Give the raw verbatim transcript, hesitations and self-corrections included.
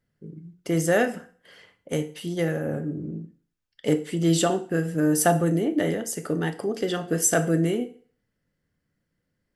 tes œuvres. Et puis, euh, et puis les gens peuvent euh, s'abonner, d'ailleurs, c'est comme un compte, les gens peuvent s'abonner.